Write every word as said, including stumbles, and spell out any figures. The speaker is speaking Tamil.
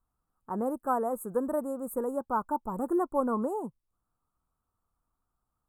அமெரிக்கால சுதந்திர தேவி சிலைய பாக்க படகுல போனோமே.